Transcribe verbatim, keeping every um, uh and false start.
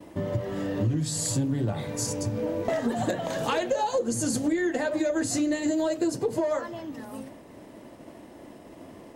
Loose and relaxed. I know, this is weird. Have you ever seen anything like this before?